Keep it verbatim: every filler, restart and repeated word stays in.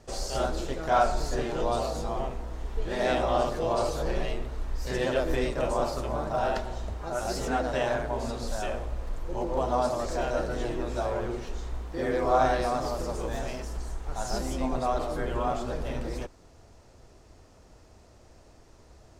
Santificado seja o vosso nome. Venha a nós o vosso reino. Seja feita a vossa vontade, assim na terra como no céu. O pão nosso de cada dia nos dá hoje. Perdoai as nossas ofensas, assim como nós perdoamos a quem nos